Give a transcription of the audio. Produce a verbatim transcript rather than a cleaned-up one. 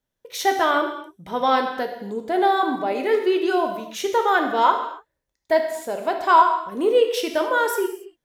क्षताम्, भवान् तत् नूतनां वैरल् वीडियो वीक्षितवान् वा? तत् सर्वथा अनिरीक्षितम् आसीत्।